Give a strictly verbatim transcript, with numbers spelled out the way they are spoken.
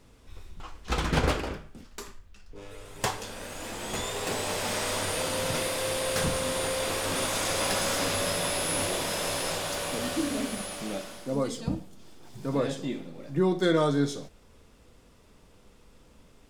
やばいでしょ。やばいでしょ。両手の味でした。